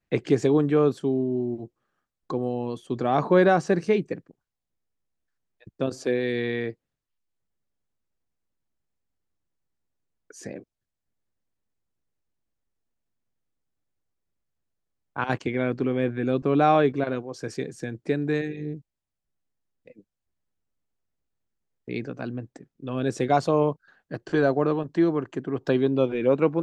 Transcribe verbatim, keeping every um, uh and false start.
Es que según yo, su, como su trabajo era ser hater, po. Entonces, sí. Ah, es que claro, tú lo ves del otro lado y claro, pues se, se entiende. Sí, totalmente. No, en ese caso estoy de acuerdo contigo porque tú lo estás viendo del otro punto